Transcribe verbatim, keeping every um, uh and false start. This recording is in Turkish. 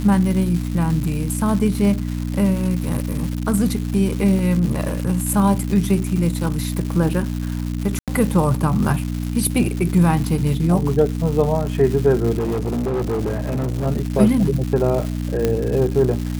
öğretmenlere yüklendiği, sadece e, azıcık bir e, saat ücretiyle çalıştıkları çok kötü ortamlar. Hiçbir güvenceleri yok. Anlayacaksınız ama şeyde de böyle, yazılımda da böyle. En azından ilk başta mesela e, evet öyle.